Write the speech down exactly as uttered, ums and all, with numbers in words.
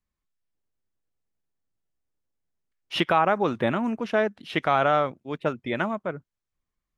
शिकारा बोलते हैं ना उनको, शायद शिकारा वो चलती है ना वहां पर।